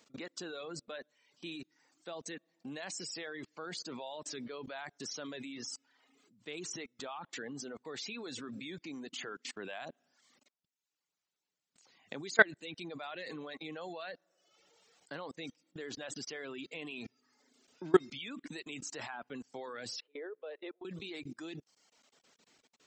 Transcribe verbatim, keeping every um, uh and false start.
get to those, but he felt it necessary, first of all, to go back to some of these basic doctrines. And of course, he was rebuking the church for that. And we started thinking about it and went, you know what? I don't think there's necessarily any rebuke that needs to happen for us here, but it would be a good